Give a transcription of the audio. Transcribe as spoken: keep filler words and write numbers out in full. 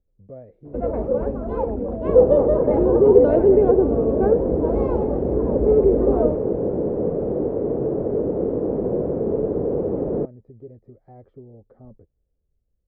But he... 넓은 데 가서 볼까? wanted to get into actual competition.